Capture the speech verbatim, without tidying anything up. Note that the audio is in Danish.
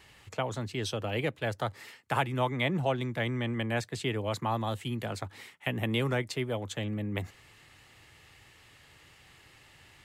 Claus han siger så, at der ikke er plads. Der, der har de nok en anden holdning derinde, men, men Asger siger det jo også meget, meget fint. Altså, han, han nævner ikke T V-aftalen, men... men